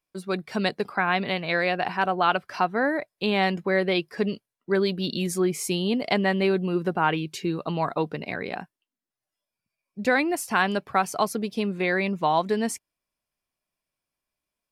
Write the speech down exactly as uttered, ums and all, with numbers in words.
would commit the crime in an area that had a lot of cover and where they couldn't really be easily seen, and then they would move the body to a more open area. During this time, the press also became very involved in this.